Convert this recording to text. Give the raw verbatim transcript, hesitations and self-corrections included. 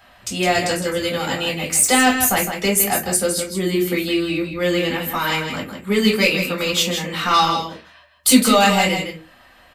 Tia doesn't really know any next steps. Like this episode's really for you. You're really gonna find like really great information on how to go ahead and